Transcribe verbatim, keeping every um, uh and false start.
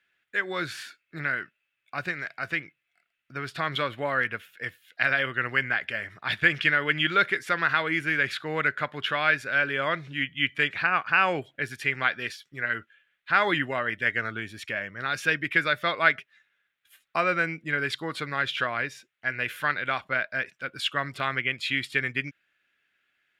It was, you know, I think that, I think there was times I was worried if, if L A were going to win that game. I think, you know, when you look at some of how easily they scored a couple tries early on, you you think, how how is a team like this, you know, how are you worried they're going to lose this game? And I say because I felt like, other than, you know, they scored some nice tries and they fronted up at, at, at the scrum time against Houston and didn't